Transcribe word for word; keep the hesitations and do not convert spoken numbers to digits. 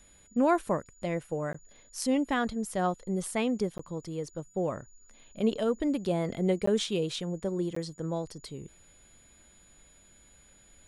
Norfolk, therefore, soon found himself in the same difficulty as before, and he opened again a negotiation with the leaders of the multitude.